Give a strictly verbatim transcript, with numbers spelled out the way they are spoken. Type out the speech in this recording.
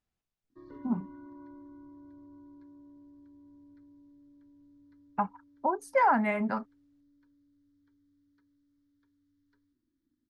うん。あ、お家ではね、ど、